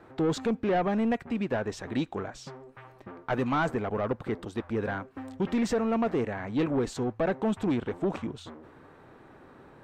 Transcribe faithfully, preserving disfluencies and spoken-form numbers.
todos que empleaban en actividades agrícolas. Además de elaborar objetos de piedra, utilizaron la madera y el hueso para construir refugios.